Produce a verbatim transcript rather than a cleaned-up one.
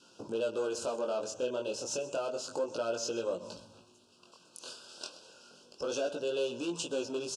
Vereadores favoráveis permaneçam sentados, contrários se levantam. Projeto de Lei vinte, dois mil e